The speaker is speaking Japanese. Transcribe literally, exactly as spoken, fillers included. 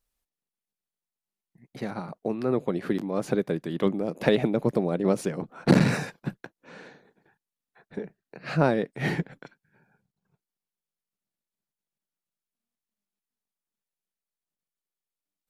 いやー、女の子に振り回されたりといろんな大変なこともありますよ。はい。